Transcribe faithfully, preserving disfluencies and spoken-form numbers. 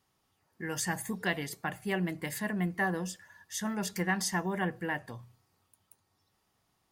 Los azúcares parcialmente fermentados son los que dan sabor al plato.